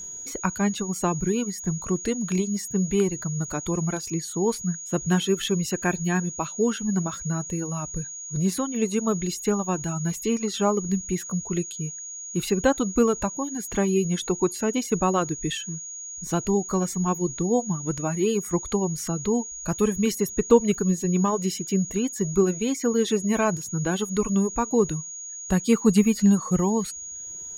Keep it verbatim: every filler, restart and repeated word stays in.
оканчивался обрывистым, крутым глинистым берегом, на котором росли сосны с обнажившимися корнями, похожими на мохнатые лапы. Внизу нелюдимо блестела вода, настеялись жалобным писком кулики. И всегда тут было такое настроение, что хоть садись и балладу пиши. Зато около самого дома, во дворе и фруктовом саду, который вместе с питомниками занимал десятин тридцать, было весело и жизнерадостно даже в дурную погоду. Таких удивительных роз,